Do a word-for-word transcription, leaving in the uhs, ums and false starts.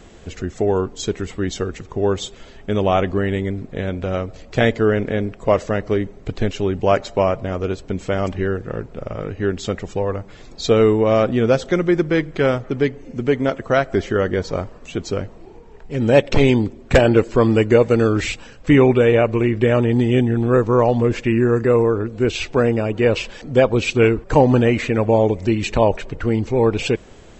Industry for citrus research, of course, in the light of greening and, and uh, canker and, and, quite frankly, potentially black spot now that it's been found here uh, here in Central Florida. So, uh, you know, that's going to be the big, uh, the big, the big nut to crack this year, I guess I should say. And that came kind of from the governor's field day, I believe, down in the Indian River almost a year ago, or this spring, I guess. That was the culmination of all of these talks between Florida Citrus